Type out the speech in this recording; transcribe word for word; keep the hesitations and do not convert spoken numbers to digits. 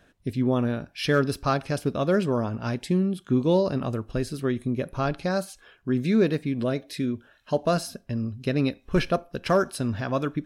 If you want to share this podcast with others, we're on iTunes, Google, and other places where you can get podcasts. Review it if you'd like to help us in getting it pushed up the charts and have other people